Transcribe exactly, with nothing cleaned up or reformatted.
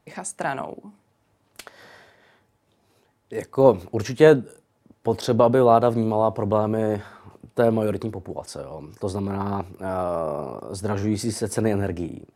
stranou? Jako určitě potřeba, aby vláda vnímala problémy té majoritní populace. Jo. To znamená uh, zdražující se ceny energií.